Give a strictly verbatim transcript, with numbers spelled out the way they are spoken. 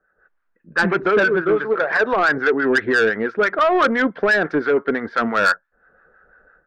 That's but those, were, those were the headlines that we were hearing. It's like, oh, a new plant is opening somewhere.